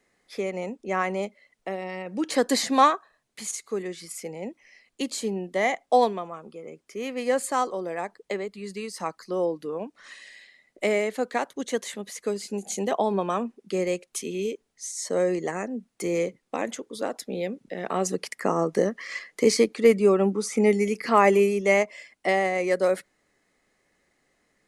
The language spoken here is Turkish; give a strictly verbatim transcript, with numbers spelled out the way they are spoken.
Türkiye'nin, yani, eee, bu çatışma psikolojisinin içinde olmamam gerektiği ve yasal olarak evet, yüzde yüz haklı olduğum, eee, fakat bu çatışma psikolojisinin içinde olmamam gerektiği söylendi. Ben çok uzatmayayım, eee, az vakit kaldı. Teşekkür ediyorum bu sinirlilik hâliyle, eee, ya da öf